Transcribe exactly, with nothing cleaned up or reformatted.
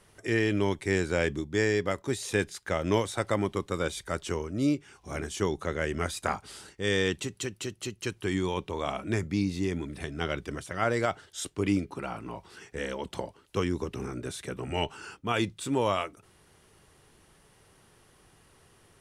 営農経済部米幕施設課の坂本忠課長にお話を伺いました。えー、チュッチュッチュッチュッチュッという音がね ビージーエム みたいに流れてましたが、あれがスプリンクラーの、えー、音ということなんですけども、まあいつもは